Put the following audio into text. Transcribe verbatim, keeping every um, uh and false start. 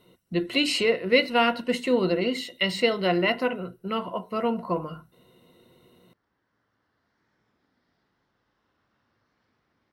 De plysje wit wa't de bestjoerder is en sil dêr letter noch op weromkomme.